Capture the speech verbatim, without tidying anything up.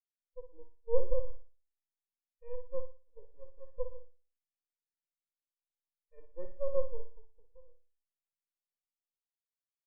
And wait for the